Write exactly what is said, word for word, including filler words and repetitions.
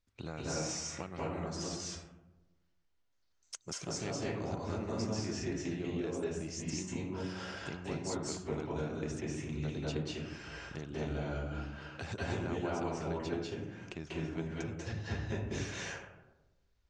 Las, bueno, algunos, es que no sé, no, no, no, no sé si decir que yo es distingo, tengo el superpoder de distinguir la leche de la, del agua sabor leche, que es muy diferente.